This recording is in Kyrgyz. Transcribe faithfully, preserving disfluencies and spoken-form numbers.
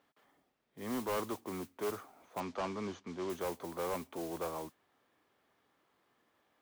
Эми бардык үмүттөр фонтандын үстүндөгү жалтылдаган тууда калды.